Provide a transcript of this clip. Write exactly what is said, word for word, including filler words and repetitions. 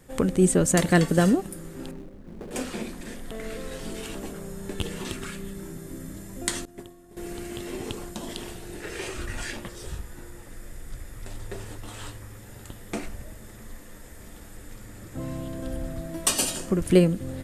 ఇప్పుడు తీసి ఒకసారి కలుపుదాము. ఇప్పుడు ఫ్లేమ్